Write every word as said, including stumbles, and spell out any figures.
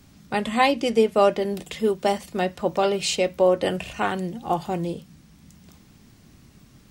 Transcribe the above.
Mae'n rhaid iddi fod yn rhywbeth mae pobl eisiau bod yn rhan ohoni.